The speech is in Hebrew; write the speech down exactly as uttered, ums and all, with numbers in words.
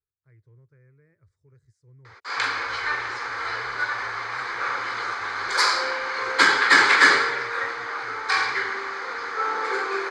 היתרונות האלה הפכו לחסרונות.